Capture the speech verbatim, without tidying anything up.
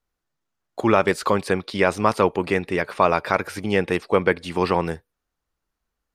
Kulawiec końcem kija zmacał pogięty jak fala kark zwiniętej w kłębek dziwożony.